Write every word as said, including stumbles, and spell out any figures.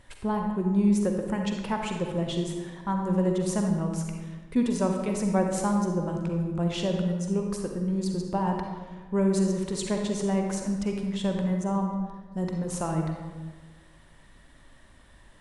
Blank with news that the French had captured the Flèches and the village of Semenolsk, Kutuzov, guessing by the sounds of the battle and by Sherbinins' looks that the news was bad, rose as if to stretch his legs, and taking Sherbinins' arm, led him aside.